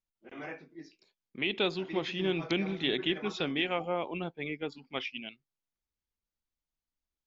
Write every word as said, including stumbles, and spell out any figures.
Meta-Suchmaschinen bündeln die Ergebnisse mehrerer unabhängiger Suchmaschinen.